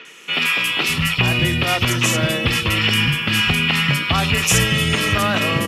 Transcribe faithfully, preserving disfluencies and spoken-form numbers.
I'd be proud to say I can see my own.